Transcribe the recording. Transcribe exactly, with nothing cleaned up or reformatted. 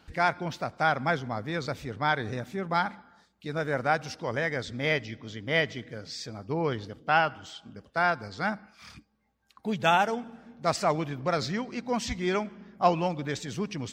Constatar, mais uma vez, afirmar e reafirmar que, na verdade, os colegas médicos e médicas, senadores, deputados, deputadas, né, cuidaram da saúde do Brasil e conseguiram, ao longo desses últimos